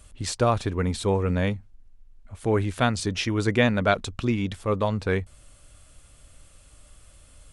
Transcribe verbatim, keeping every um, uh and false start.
He started when he saw Renée, for he fancied she was again about to plead for Dante.